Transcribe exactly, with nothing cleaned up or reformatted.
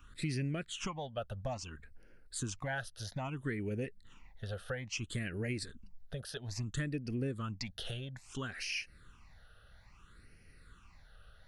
She's in much trouble about the buzzard, says Grass does not agree with it, is afraid she can't raise it, thinks it was intended to live on decayed flesh.